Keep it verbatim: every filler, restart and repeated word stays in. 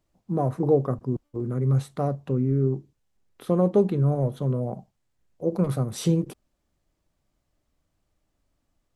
まあ、不合格になりましたという、その時のその奥野さんの心